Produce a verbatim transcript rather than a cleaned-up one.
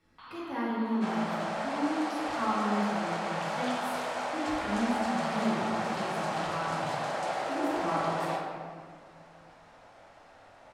Get that in your life. Use power to fix the things to do to fix the problem. Use power.